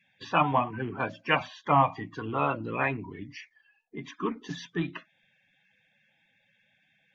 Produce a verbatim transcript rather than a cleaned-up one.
someone who has just started to learn the language, it's good to speak